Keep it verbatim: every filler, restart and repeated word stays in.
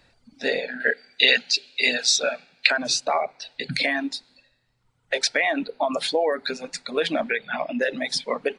there it is uh, kind of stopped. It can't expand on the floor because it's a collision object now, and that makes for a bit